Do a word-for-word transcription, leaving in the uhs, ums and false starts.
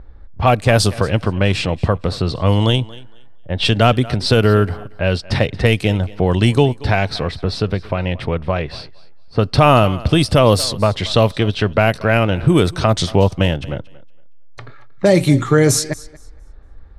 Podcast is for informational purposes only and should not be considered as ta- taken for legal, tax, or specific financial advice. So, Tom, please tell us about yourself. Give us your background and who is Conscious Wealth Management. Thank you, Chris.